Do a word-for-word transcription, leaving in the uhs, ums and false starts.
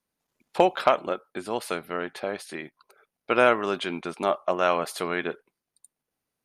Pork cutlet is also very tasty, but our religion does not allow us to eat it.